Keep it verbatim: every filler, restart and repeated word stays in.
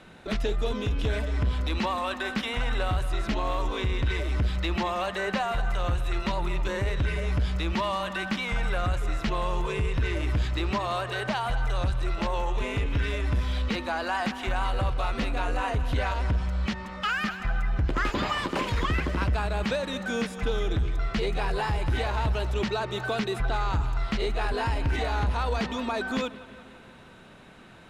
Take on me care. The more they kill us, is more we live. The more they doubt us, the more we believe. The more they kill us, is more we live. The more they doubt us, the more we believe. Nigga like ya, love a nigga like ya. I got a very good story. Nigga like ya, having trouble become the star. Nigga like ya, how I do my good.